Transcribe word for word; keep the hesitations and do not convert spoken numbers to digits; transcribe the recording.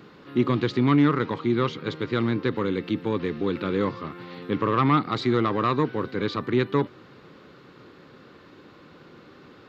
y con testimonios recogidos especialmente por el equipo de Vuelta de Hoja. El programa ha sido elaborado por Teresa Prieto.